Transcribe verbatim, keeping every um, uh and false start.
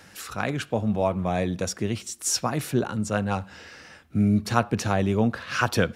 freigesprochen worden, weil das Gericht Zweifel an seiner Tatbeteiligung hatte.